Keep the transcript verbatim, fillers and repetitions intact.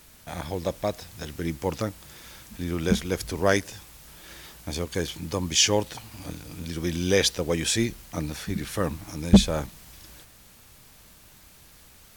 a hold up pad, that's very important, a little less left to right. I say, okay, don't be short, a little bit less than what you see, and feel it firm, and then it's a